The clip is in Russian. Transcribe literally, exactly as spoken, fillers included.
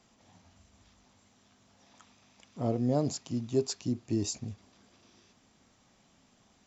армянские детские песни